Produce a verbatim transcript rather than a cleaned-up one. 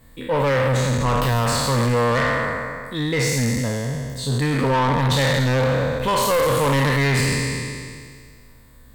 Overocean Podcast for your listening. Uh, so do go on and check them out. Plus loads of fun interviews.